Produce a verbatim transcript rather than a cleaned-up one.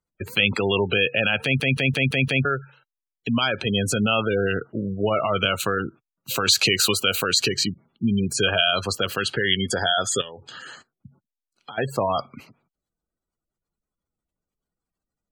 think a little bit. And I think, think, think, think, think, think, in my opinion, it's another, what are their first, first kicks? What's their first kicks you, you need to have? What's that first pair you need to have? So I thought